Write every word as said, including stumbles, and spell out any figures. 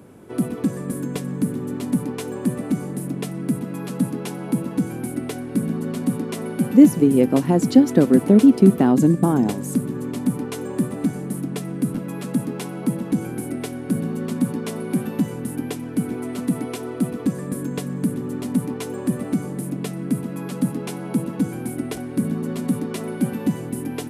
This vehicle has just over thirty-two thousand miles.